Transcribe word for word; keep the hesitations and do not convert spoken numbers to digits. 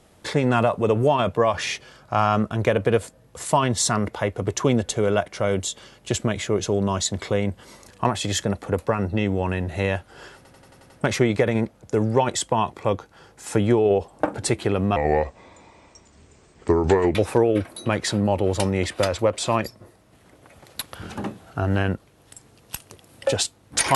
Clean that up with a wire brush um, and get a bit of fine sandpaper between the two electrodes. Just make sure it's all nice and clean. I'm actually just going to put a brand new one in here. Make sure you're getting the right spark plug for your particular mower. They're available for all makes and models on the East Bears website. And then just